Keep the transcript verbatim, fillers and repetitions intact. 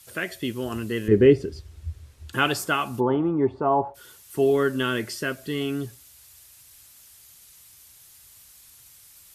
affects people on a day-to-day basis. How to stop blaming yourself for not accepting